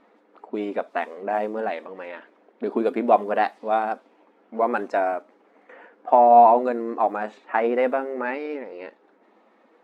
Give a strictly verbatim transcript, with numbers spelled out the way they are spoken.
คุยกับแต่งได้เมื่อไหร่บ้างไหมอ่ะหรือคุยกับพี่บอมก็ได้ว่าว่ามันจะพอเอาเงินออกมาใช้ได้บ้างไหมอะไรเงี้ย